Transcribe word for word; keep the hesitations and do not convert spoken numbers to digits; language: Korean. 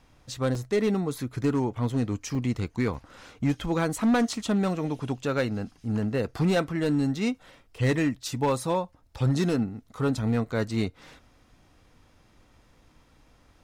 집안에서 때리는 모습 그대로 방송에 노출이 됐고요. 유튜브가 한 삼만 칠천 명 정도 구독자가 있는, 있는데 분이 안 풀렸는지 개를 집어서 던지는 그런 장면까지